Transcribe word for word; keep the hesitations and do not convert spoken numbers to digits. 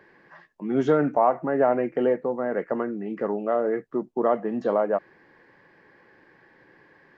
amusement park में जाने के लिए तो मैं रेकमेंड नहीं करूंगा, पूरा दिन चला जाता